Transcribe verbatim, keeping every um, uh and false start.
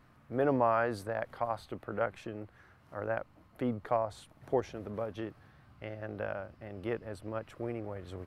minimize that cost of production or that feed cost portion of the budget and, uh, and get as much weaning weight as we